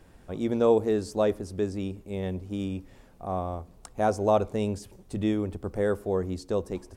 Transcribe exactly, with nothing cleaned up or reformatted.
Uh, even though his life is busy and he uh, has a lot of things to do and to prepare for, he still takes the